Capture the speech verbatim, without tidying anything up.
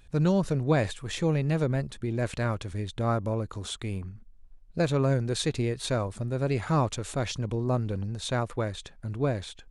The north and west were surely never meant to be left out of his diabolical scheme, let alone the city itself and the very heart of fashionable London in the south-west and west.